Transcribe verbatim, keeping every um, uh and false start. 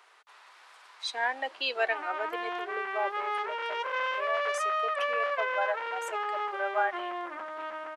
ޝާންއަކީ ވަރަށް އަވަދިނެތި ހުޅުއްވާ ބޭފުޅެއް ކަމުން އެއާގެ ސެކްރެޓަރީއަކަށް ވަރަށް މަސައްކަތް ކުރަވާނޭ ނޫން